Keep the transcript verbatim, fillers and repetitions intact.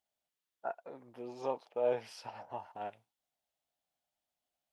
أ بالضبط أيوه الصراحة.